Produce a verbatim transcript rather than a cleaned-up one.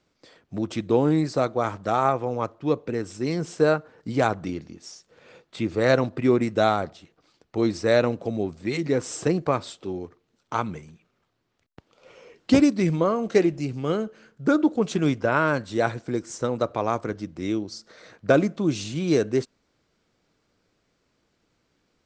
Multidões aguardavam a tua presença e a deles. Tiveram prioridade, pois eram como ovelhas sem pastor. Amém. Querido irmão, querida irmã, dando continuidade à reflexão da palavra de Deus, da liturgia deste